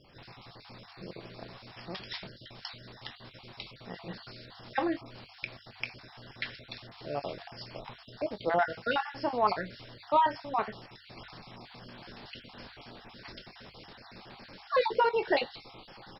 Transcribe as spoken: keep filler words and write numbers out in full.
Come on. Oh, this is where I got some water. Go on, some water. Oh, you go in your crate.